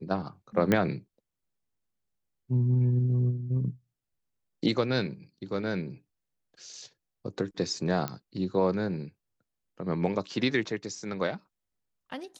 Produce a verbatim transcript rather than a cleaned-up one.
나 그러면 음, 이거는 이거는 어떨 때 쓰냐? 이거는 그러면 뭔가 길이를 잴 때 쓰는 거야? 아니